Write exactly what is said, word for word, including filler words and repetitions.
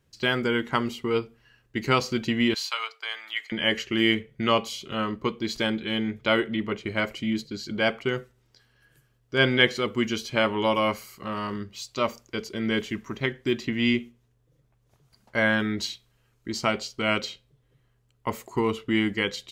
stand that it comes with. Because the T V is so thin, you can actually not um, put the stand in directly, but you have to use this adapter. Then next up we just have a lot of um, stuff that's in there to protect the T V. And besides that, of course, we'll get